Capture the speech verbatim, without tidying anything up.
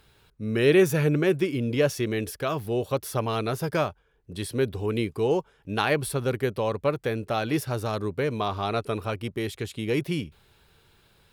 میرے ذہن میں دی انڈیا سیمنٹس کا وہ خط سما نہ سکا جس میں دھونی کو نائب صدر کے طور پر تینتالیس ہزار روپے ماہانہ تنخواہ کی پیشکش کی گئی تھی۔